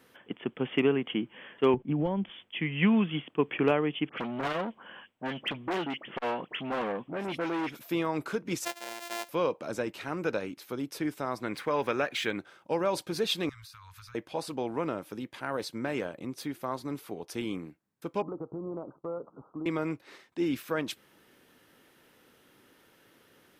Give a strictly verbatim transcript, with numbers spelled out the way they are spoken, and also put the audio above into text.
It's a possibility. So he wants to use his popularity from now and to build it for tomorrow. Many believe Fillon could be set up as a candidate for the two thousand twelve election, or else positioning himself as a possible runner for the Paris mayor in two thousand fourteen. For public opinion expert Slimane, the French